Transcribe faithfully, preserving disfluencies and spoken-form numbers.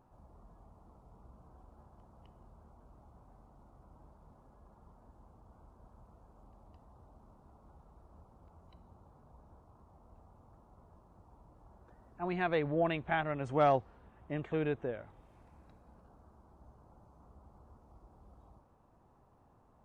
And we have a warning pattern as well included there.